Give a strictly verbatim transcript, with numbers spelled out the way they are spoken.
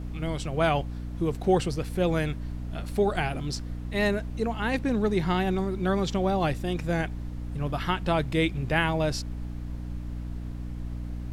known as Noel, who of course was the fill-in uh, for Adams. And, you know, I've been really high on Nerlens Noel. I think that, you know, the hot dog gate in Dallas,